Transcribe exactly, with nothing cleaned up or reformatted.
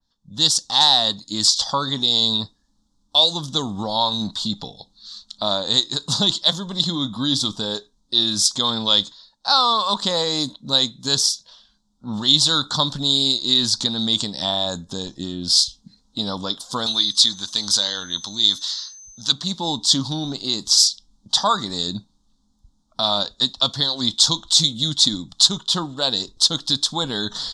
this ad is targeting all of the wrong people. Uh, it, like, everybody who agrees with it is going like, oh, okay, like, this razor company is going to make an ad that is, you know, like, friendly to the things I already believe. The people to whom it's targeted, uh, it apparently took to YouTube, took to Reddit, took to Twitter